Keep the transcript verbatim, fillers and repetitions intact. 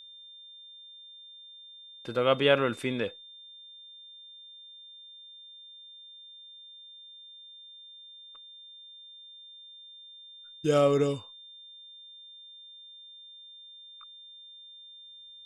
Te toca pillarlo el finde. Ya, bro.